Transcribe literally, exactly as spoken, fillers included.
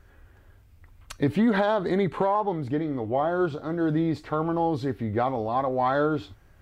If you have any problems getting the wires under these terminals, if you got a lot of wires,